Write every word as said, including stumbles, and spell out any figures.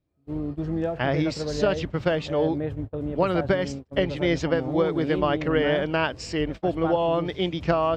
Uh, he's such a professional, one of the best engineers I've ever worked with in my career, and that's in Formula One, IndyCar,